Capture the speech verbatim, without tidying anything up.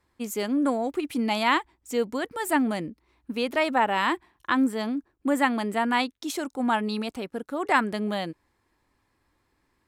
जों न'आव फैफिन्नाया जोबोद मोजांमोन। बे ड्राइभारआ आंजों मोजां मोनजानाय किश'र कुमारनि मेथाइफोरखौ दामदोंमोन।